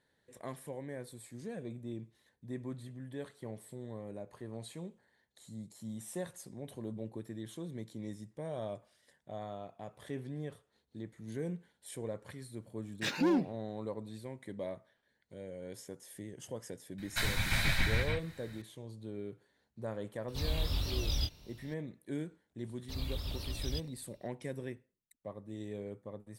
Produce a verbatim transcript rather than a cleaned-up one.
être informé à ce sujet avec des, des bodybuilders qui en font euh, la prévention, qui, qui certes montrent le bon côté des choses, mais qui n'hésitent pas à, à, à prévenir les plus jeunes sur la prise de produits dopants en leur disant que bah euh, ça te fait, je crois que ça te fait baisser la testostérone, t'as des chances de d'arrêt cardiaque, et, et puis même eux, les bodybuilders professionnels, ils sont encadrés par des, euh, par des